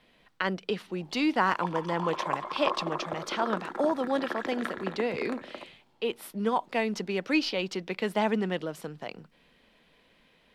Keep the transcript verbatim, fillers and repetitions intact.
And if we do that, and when then we're trying to pitch and we're trying to tell them about all the wonderful things that we do, it's not going to be appreciated because they're in the middle of something.